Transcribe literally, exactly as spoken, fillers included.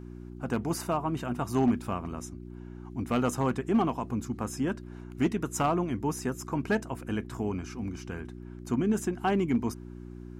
hat der Busfahrer mich einfach so mitfahren lassen. Und weil das heute immer noch ab und zu passiert, wird die Bezahlung im Bus jetzt komplett auf elektronisch umgestellt. Zumindest in einigen Bussen.